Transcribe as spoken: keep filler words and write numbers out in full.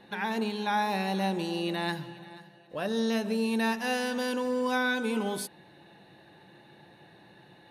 عن العالمين والذين آمنوا وعملوا